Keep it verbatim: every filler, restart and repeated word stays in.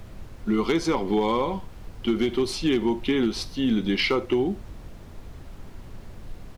Le réservoir devait aussi évoquer le style des châteaux